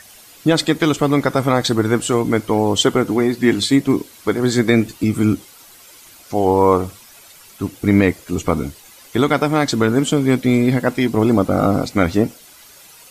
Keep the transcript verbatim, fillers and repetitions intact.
Μιας και τέλος πάντων κατάφερα να ξεμπερδέψω με το Separate Ways ντι ελ σι του Resident Evil φορ του remake τέλος πάντων. Και λέω κατάφερα να ξεμπερδέψω διότι είχα κάτι προβλήματα στην αρχή